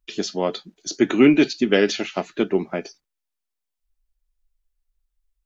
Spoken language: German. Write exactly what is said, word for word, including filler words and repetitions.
Wort. Es begründet die Weltherrschaft der Dummheit.